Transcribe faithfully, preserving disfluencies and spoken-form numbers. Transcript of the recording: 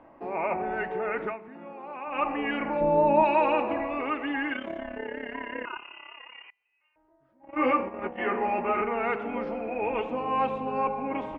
Je me déroberai toujours à ça pour